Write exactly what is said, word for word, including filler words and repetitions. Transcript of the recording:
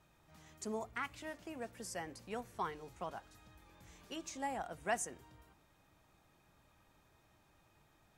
to more accurately represent your final product. Each layer of resin